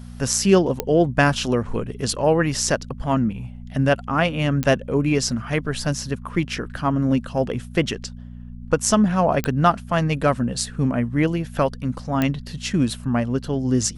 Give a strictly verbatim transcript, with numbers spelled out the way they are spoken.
the seal of old bachelorhood is already set upon me, and that I am that odious and hypersensitive creature commonly called a fidget, but somehow I could not find the governess whom I really felt inclined to choose for my little Lizzie.